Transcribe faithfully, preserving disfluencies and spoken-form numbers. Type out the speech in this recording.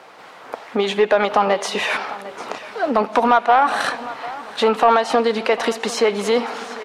Mais je ne vais pas m'étendre là-dessus. Donc pour ma part, j'ai une formation d'éducatrice spécialisée